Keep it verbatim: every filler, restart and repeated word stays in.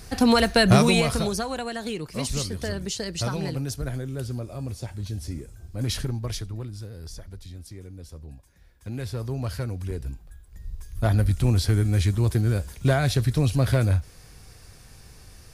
ولا بهويات مزوره ولا غيره، كيفاش باش باش تعمل؟ بالنسبه لنا لازم الامر سحب الجنسيه، مانيش خير من برشا دول سحبت الجنسيه للناس هذوما، الناس هذوما خانوا بلادهم. احنا في تونس الناشد الوطني لا عاش في تونس ما خانها.